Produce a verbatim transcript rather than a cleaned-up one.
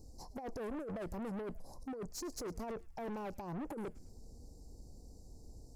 Vào tối mười bảy tháng mười một, một chiếc trực thăng M tám của lực